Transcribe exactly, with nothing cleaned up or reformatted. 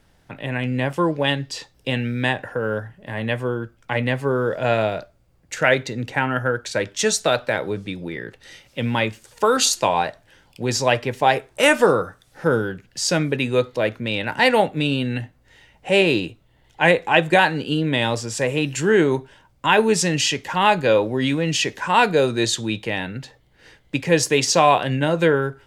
And I never went and met her. I never, I never uh, tried to encounter her because I just thought that would be weird. And my first thought was like, if I ever heard somebody looked like me, and I don't mean, hey, I, I've gotten emails that say, hey, Drew, I was in Chicago. Were you in Chicago this weekend? Because they saw another